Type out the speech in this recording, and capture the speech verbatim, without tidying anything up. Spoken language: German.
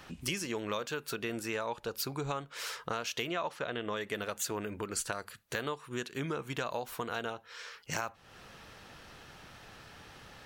Diese jungen Leute, zu denen sie ja auch dazugehören, stehen ja auch für eine neue Generation im Bundestag. Dennoch wird immer wieder auch von einer, ja,